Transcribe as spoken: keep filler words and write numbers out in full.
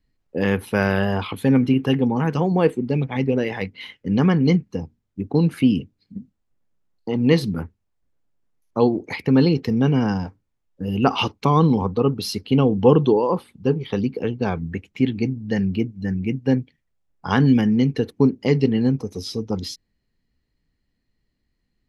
آه، فحرفيا لما تيجي تهاجم واحد هو واقف قدامك عادي ولا اي حاجه. انما ان انت يكون في النسبه او احتماليه ان انا آه، لا هطعن وهتضرب بالسكينه وبرضه اقف، ده بيخليك اشجع بكتير جدا جدا جدا عن ما ان انت تكون قادر ان انت تتصدى للسكينه.